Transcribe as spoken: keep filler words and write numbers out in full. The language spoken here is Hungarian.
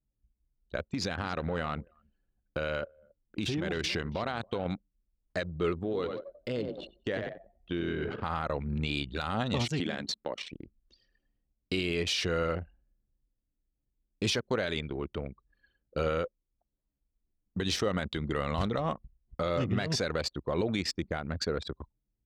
Tehát tizenhárom olyan ö, ismerősöm, barátom, ebből volt egy, kettő, három, négy lány, és kilenc pasi. És, ö, és akkor elindultunk. Ö, vagyis fölmentünk Grönlandra, ö, megszerveztük a logisztikát, megszerveztük a